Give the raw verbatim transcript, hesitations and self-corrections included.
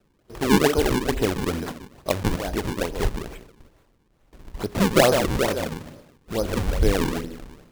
political implications of the active legislation. The two thousand seven was a very